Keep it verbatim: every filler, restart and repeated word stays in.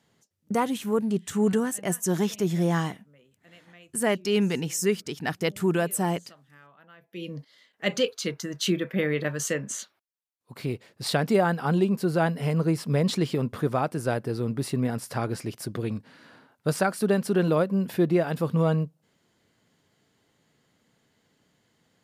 Dadurch wurden die Tudors erst so richtig real. Seitdem bin ich süchtig nach der Tudor-Zeit. Okay, es scheint dir ein Anliegen zu sein, Henrys menschliche und private Seite so ein bisschen mehr ans Tageslicht zu bringen. Was sagst du denn zu den Leuten, für die er einfach nur ein